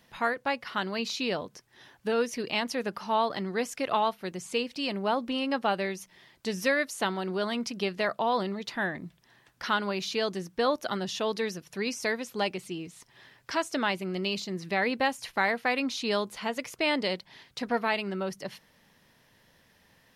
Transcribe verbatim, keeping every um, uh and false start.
Part by Conway Shield. Those who answer the call and risk it all for the safety and well-being of others deserve someone willing to give their all in return. Conway Shield is built on the shoulders of three service legacies. Customizing the nation's very best firefighting shields has expanded to providing the most effective